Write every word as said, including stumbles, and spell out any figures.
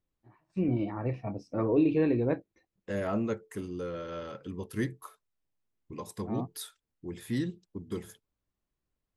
انا حاسس اني عارفها، بس قول لي كده الاجابات. آه عندك ال- البطريق اه. والاخطبوط والفيل والدولفين.